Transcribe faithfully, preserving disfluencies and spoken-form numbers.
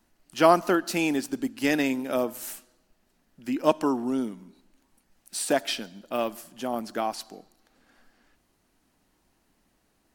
John thirteen is the beginning of the upper room section of John's gospel.